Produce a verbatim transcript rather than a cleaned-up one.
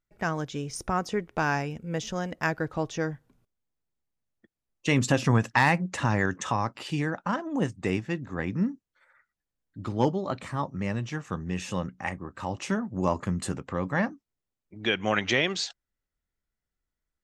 Technology, sponsored by Michelin Agriculture. James Teschner with Ag Tire Talk here. I'm with David Graydon, Global Account Manager for Michelin Agriculture. Welcome to the program. Good morning, James.